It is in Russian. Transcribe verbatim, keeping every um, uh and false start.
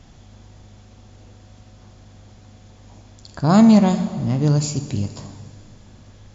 Камера на велосипед.